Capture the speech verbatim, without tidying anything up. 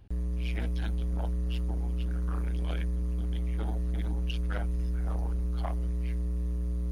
She attended multiple schools in early life, including Hillfield, Strathhoward College.